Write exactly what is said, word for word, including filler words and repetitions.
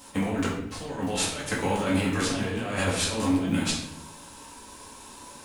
Over the deplorable spectacle that he presented, I have seldom witnessed.